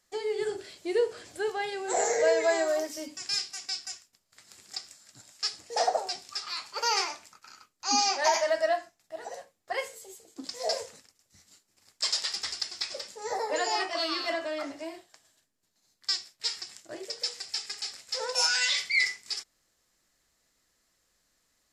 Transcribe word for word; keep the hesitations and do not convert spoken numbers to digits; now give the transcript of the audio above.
Itu tuh vaya vaya vaya vaya sih. Kara kara kara kara kara sih sih. Kara kara kara you kara kara yang kayak. Oh itu.